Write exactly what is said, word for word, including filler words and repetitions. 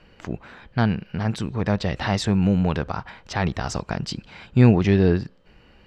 服。那男主回到家里，他还是会默默的把家里打扫干净，因为我觉得